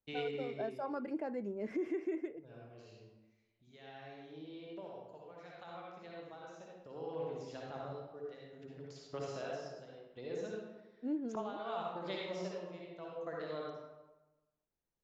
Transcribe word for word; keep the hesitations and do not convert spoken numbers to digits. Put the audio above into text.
Tô, tô. É só uma brincadeirinha. Não, imagino. E aí, bom, como eu já estava criando vários setores, já estava por dentro de muitos processos da empresa, Uhum. falaram, ah, por que que você não vira então coordenador?